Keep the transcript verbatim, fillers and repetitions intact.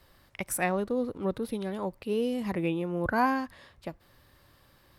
X L itu menurutku sinyalnya oke, harganya murah, cap